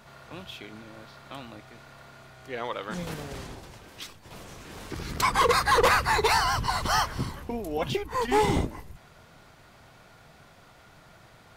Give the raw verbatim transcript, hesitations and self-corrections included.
Don't shoot me, guys. I don't like it. Yeah, whatever. What'd you do?